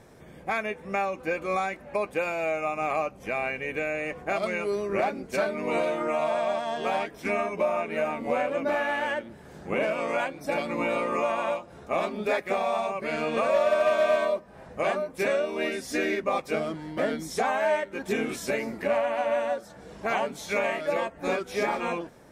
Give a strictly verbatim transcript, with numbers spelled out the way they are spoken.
and it melted like butter on a hot shiny day. And, and we'll, we'll rant and we'll roar like true-born young whaler men. We'll rant and we'll roar on deck or below, until we see bottom inside the two sinkers, and straight up the channel